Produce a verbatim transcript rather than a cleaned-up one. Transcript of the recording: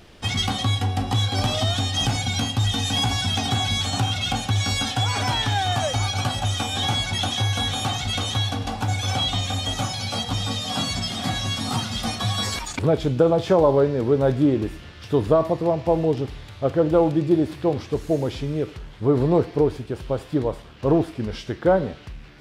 Значит, до начала войны вы надеялись, что Запад вам поможет, а когда убедились в том, что помощи нет, вы вновь просите спасти вас русскими штыками?